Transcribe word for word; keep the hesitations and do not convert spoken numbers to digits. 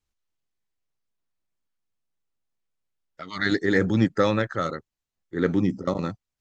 Agora ele, ele é bonitão, né, cara? Ele é bonitão, né?